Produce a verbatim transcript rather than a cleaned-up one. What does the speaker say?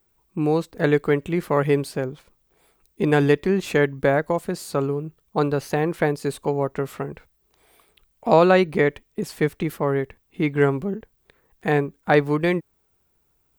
most eloquently for himself, in a little shed back of his saloon on the San Francisco waterfront. "All I get is fifty for it," he grumbled, "and I wouldn't